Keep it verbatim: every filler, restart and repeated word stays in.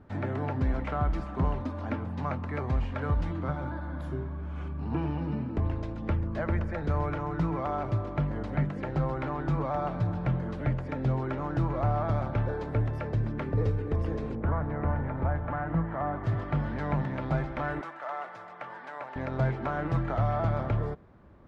Zero me or Travis Scott. I love my girl and she love me back too. Mm-hmm. Everything low, low, low. Everything low, low, low. Everything low, low, low. Everything, everything. Running, running like my rocket. Running, running like my rocket. Running, running like my rocket.